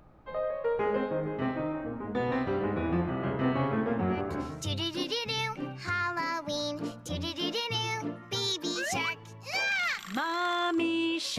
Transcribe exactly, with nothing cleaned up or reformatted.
Do-do-do-do-do, Halloween. Do-do-do-do-do, Baby Shark. Mommy Shark.